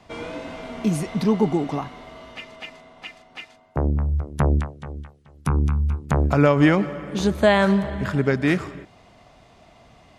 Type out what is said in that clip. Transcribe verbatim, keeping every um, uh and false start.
iz drugog ugla. I love you. Je t'aime. Ich liebe dich.